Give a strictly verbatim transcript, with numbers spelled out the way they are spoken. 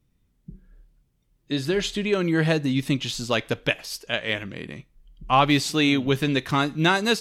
Is there a studio in your head that you think just is like the best at animating? Obviously, within the con, not